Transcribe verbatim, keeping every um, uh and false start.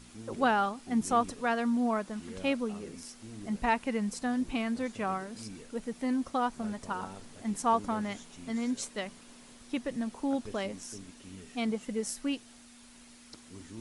but well, and salt it rather more than for table use, and pack it in stone pans or jars, with a thin cloth on the top, and salt on it, an inch thick. Keep it in a cool place, and if it is sweet